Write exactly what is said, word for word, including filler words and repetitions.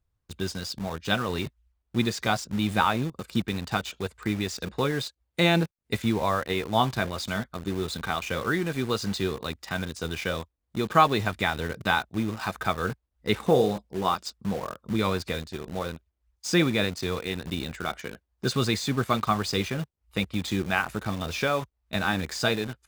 business more generally. We discuss the value of keeping in touch with previous employers. And if you are a longtime listener of the Lewis and Kyle show, or even if you've listened to like ten minutes of the show, you'll probably have gathered that we have covered a whole lot more. We always get into more than say we get into in the introduction. This was a super fun conversation. Thank you to Matt for coming on the show, and I'm excited